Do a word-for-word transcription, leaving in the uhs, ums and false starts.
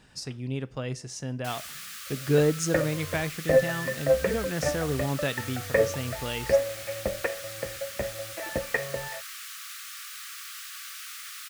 So you need a place to send out the goods that are manufactured in town, and you don't necessarily want that to be from the same place.